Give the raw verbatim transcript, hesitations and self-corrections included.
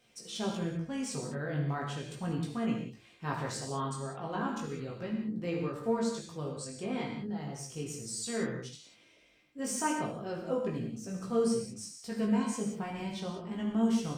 shelter-in-place order in March of twenty twenty. After salons were allowed to reopen, they were forced to close again as cases surged. This cycle of openings and closings took a massive financial and emotional